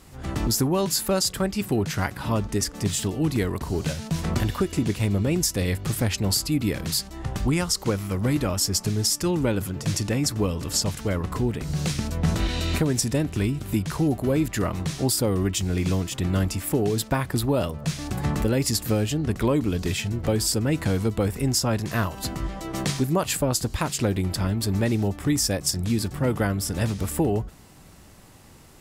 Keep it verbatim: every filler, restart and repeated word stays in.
was the world's first twenty-four track hard disk digital audio recorder and quickly became a mainstay of professional studios, we ask whether the Radar system is still relevant in today's world of software recording. Coincidentally, the Korg Wavedrum, also originally launched in ninety-four, is back as well. The latest version, the Global Edition, boasts a makeover both inside and out. With much faster patch loading times and many more presets and user programs than ever before,